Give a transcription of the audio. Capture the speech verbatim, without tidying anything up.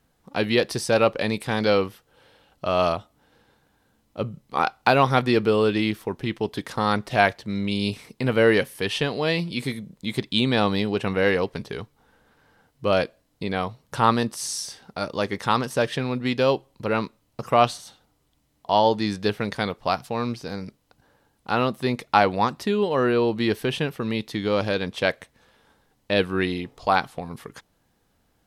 I've yet to set up any kind of, uh, a, I don't have the ability for people to contact me in a very efficient way. You could, you could email me, which I'm very open to, but you know, comments, uh, like a comment section would be dope, but I'm across all these different kind of platforms, and I don't think I want to, or it will be efficient for me to go ahead and check every platform for.